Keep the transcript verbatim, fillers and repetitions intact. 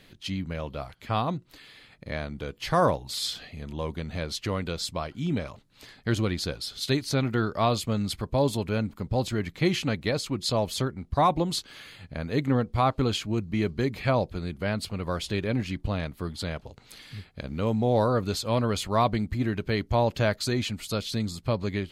at gmail dot com. And uh, Charles in Logan has joined us by email. Here's what he says. State Senator Osmond's proposal to end compulsory education, I guess, would solve certain problems. An ignorant populace would be a big help in the advancement of our state energy plan, for example. And no more of this onerous robbing Peter to pay Paul taxation for such things as public